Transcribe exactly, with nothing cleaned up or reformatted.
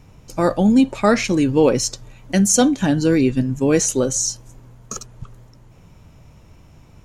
are only partially voiced and sometimes are even voiceless.